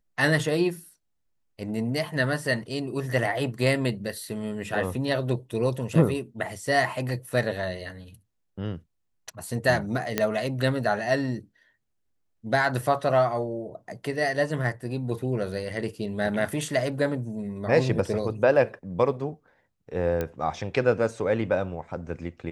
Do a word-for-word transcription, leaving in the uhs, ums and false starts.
انا شايف ان ان احنا مثلا ايه نقول ده لعيب جامد بس م- مش اه. عارفين ياخدوا بطولات ومش عارف ايه، بحسها حاجة فارغة يعني. مم. بس انت مم. م- لو لعيب جامد على الاقل بعد فترة او كده لازم هتجيب بطولة زي هاري كين. ما, ما اكيد. فيش لعيب جامد معهوش ماشي، بس بطولات. خد بالك برضو، آه، عشان كده ده سؤالي بقى محدد ليك